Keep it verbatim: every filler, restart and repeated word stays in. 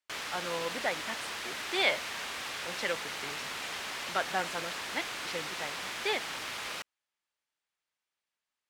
あの舞台に立つって言ってシェロックっていうダンサーの人ね一緒に舞台に立って